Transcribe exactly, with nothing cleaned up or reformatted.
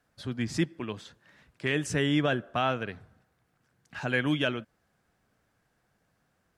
a sus discípulos que Él se iba al Padre. Aleluya.